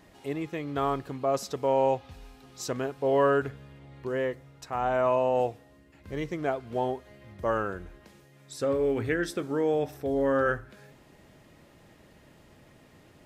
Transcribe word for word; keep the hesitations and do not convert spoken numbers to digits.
anything non-combustible, cement board, brick, tile, anything that won't burn. So here's the rule for